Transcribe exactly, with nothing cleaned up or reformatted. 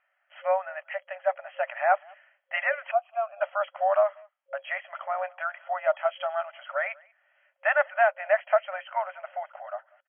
slow, and then they picked things up in the second half. They did have a touchdown in the first quarter, a Jason McClellan thirty-four yard touchdown run, which was great. Then after that, the next touchdown they scored was in the fourth quarter.